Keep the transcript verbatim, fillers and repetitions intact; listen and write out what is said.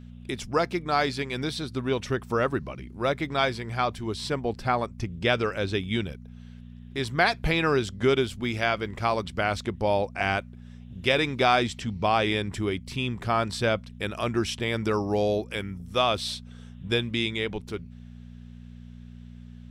It's recognizing, and this is the real trick for everybody, recognizing how to assemble talent together as a unit. Is Matt Painter as good as we have in college basketball at getting guys to buy into a team concept and understand their role, and thus then being able to